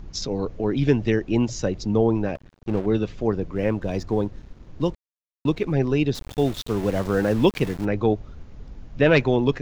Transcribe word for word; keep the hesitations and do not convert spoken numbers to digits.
or or even their insights, knowing that, you know, we're the For the Gram guys, going, look, look at my latest post or whatever, and I look at it and I go, then I go and look at